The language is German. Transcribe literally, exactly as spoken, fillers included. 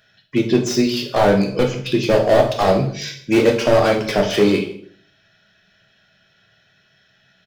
bietet sich ein öffentlicher Ort an, wie etwa ein Café.